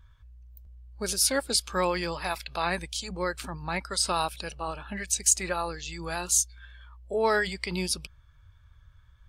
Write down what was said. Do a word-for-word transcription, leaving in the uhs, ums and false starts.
With the Surface Pro, you'll have to buy the keyboard from Microsoft at about one hundred sixty dollars U S, or you can use a